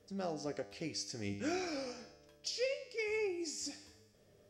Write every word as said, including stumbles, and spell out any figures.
Smells like a case to me. Jinkies!